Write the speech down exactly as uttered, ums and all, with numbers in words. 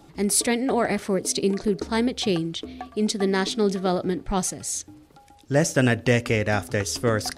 and strengthen our efforts to include climate change into the national development process. Less than a decade after its first